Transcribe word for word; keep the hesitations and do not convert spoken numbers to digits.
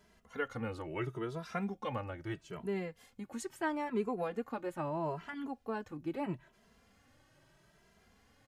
활약하면서 월드컵에서 한국과 만나기도 했죠. 네, 이 구십사 년 미국 월드컵에서 한국과 독일은